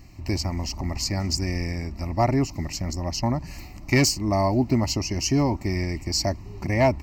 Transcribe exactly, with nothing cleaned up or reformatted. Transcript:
amb els comerciants de, del barri, els comerciants de la zona, que és l'última associació que, que s'ha creat